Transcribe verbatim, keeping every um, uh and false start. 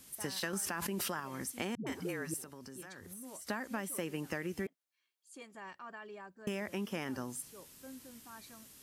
to show-stopping flowers and irresistible desserts. Start by saving thirty-three. 现在澳大利亚各地 and candles.